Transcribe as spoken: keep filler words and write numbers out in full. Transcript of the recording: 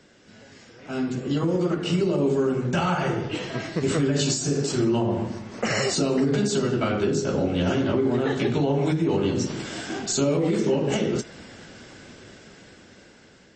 And you're all going to keel over and die if we let you sit too long. So we're concerned about this at Omnia, you know, we want to think along with the audience. So we thought, hey, let's